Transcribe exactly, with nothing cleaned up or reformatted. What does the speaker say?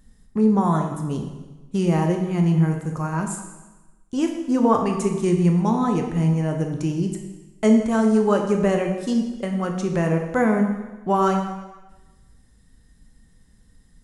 Reminds me," he added, handing her the glass, "if you want me to give you my opinion of them deeds, and tell you what you better keep and what you better burn, why,